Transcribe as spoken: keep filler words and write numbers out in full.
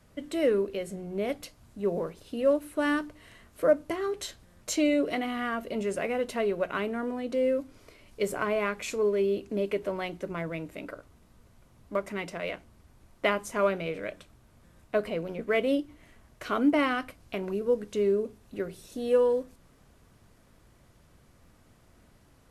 to do is knit your heel flap for about two and a half inches. I got to tell you, what I normally do is I actually make it the length of my ring finger. What can I tell you? That's how I measure it. Okay, when you're ready, come back and we will do your heel